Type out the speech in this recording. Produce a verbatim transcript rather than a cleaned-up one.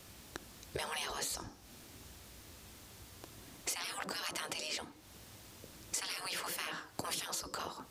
mais on les ressent. C'est là où le corps est intelligent. C'est là où il faut faire confiance au corps.